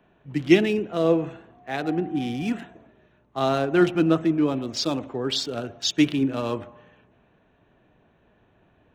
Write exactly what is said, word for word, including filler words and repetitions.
beginning of Adam and Eve. Uh, there's been nothing new under the sun, of course. Uh, speaking of